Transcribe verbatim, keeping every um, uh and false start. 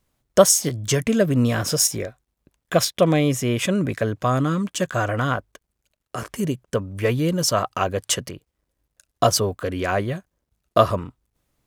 तस्य जटिलविन्यासस्य, कस्टमैसेशन्विकल्पानां च कारणात् अतिरिक्तव्ययेन सह आगच्छति, असौकर्याय अहं